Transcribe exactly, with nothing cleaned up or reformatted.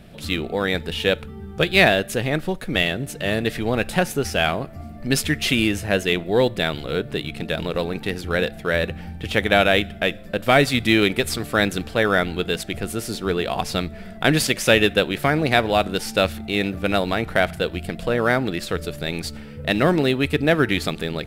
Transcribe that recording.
helps you orient the ship. But yeah, it's a handful of commands, and if you want to test this out, Mister Cheese has a world download that you can download. I'll link to his Reddit thread to check it out. I, I advise you do and get some friends and play around with this because this is really awesome. I'm just excited that we finally have a lot of this stuff in vanilla Minecraft that we can play around with these sorts of things, and normally we could never do something like